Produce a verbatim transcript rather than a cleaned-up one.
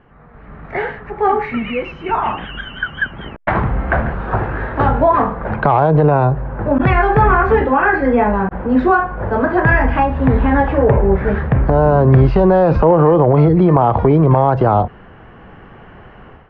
不是，你别笑。老公，干啥去了？我们俩都分房睡多长时间了？你说怎么才能让你开心？你天天去我屋睡。嗯、呃，你现在收拾收拾东西，立马回你妈家。